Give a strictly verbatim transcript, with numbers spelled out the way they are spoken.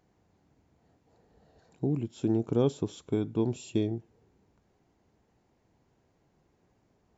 улица некрасовская дом семь